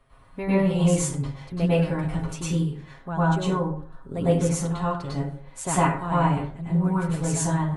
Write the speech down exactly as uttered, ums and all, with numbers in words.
Mary hastened to make her a cup of tea, while Job, lately so talkative, sat quiet and mournfully silent.